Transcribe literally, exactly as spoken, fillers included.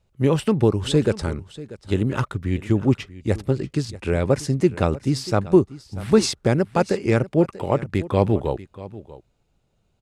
مےٚ اوس نہٕ بھروسے گژھان ییٚلہ مےٚ اکھ ویڈیو وُچھ یتھ منٛز أکس ڈرایور سٕنٛدِ غلطی سببہٕ ؤسۍ پٮ۪نہٕ پتہٕ ایئرپورٹ کارٹ بے قابو گوٚو۔